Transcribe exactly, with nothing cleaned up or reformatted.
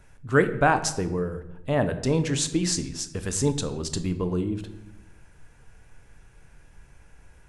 Great bats they were, and a dangerous species, if Jacinto was to be believed.